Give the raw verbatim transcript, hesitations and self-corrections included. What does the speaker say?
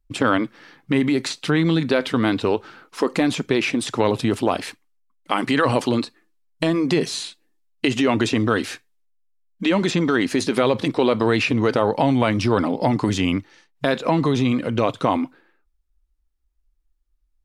in turn, may be extremely detrimental for cancer patients' quality of life. I'm Peter Hovland, and this is the Oncozine Brief. The Oncozine Brief is developed in collaboration with our online journal, Oncozine, at oncozine dot com.